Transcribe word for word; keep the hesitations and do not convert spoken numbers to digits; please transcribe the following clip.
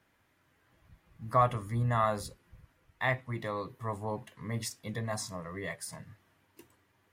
Gotovina's acquittal provoked mixed international reaction.